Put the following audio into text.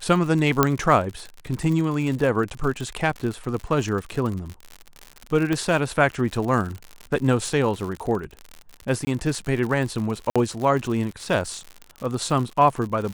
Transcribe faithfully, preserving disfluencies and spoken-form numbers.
Some of the neighboring tribes continually endeavored to purchase captives for the pleasure of killing them, but it is satisfactory to learn that no sales are recorded, as the anticipated ransom was always largely in excess of the sums offered by the